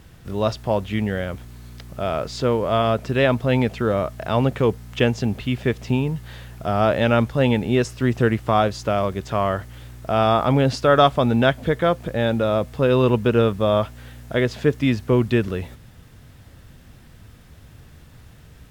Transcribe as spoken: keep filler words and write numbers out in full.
the Les Paul Junior amp. Uh, so uh, today I'm playing it through a Alnico Jensen P fifteen, uh, and I'm playing an E S three thirty-five style guitar. Uh, I'm going to start off on the neck pickup and uh, play a little bit of, uh, I guess, fifties Bo Diddley.